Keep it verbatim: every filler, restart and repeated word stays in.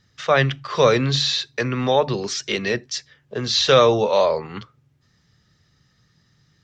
Find coins and models in it, and so on.